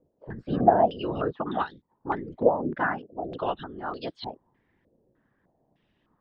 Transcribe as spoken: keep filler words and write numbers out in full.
陣時都係要去中環運光街，揾個朋友一齊。